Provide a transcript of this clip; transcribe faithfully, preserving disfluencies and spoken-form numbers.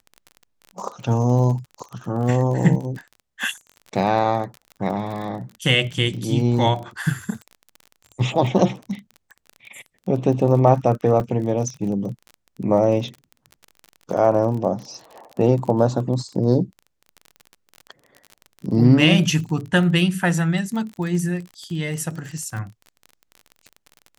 Cro, cro, ca, ca, Que, que, que, qui. có. Eu tentando matar pela primeira sílaba. Mas, caramba. C começa com C. O Hum, médico também faz a mesma coisa que essa profissão.